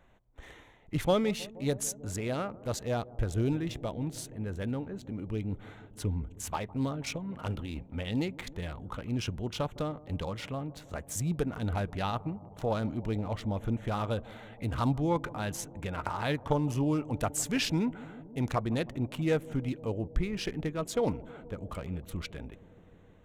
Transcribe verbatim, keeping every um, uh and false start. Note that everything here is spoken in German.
Ich freue mich jetzt sehr, dass er persönlich bei uns in der Sendung ist. Im Übrigen zum zweiten Mal schon. Andriy Melnik, der ukrainische Botschafter in Deutschland, seit siebeneinhalb Jahren. Vorher im Übrigen auch schon mal fünf Jahre in Hamburg als Generalkonsul und dazwischen im Kabinett in Kiew für die europäische Integration der Ukraine zuständig.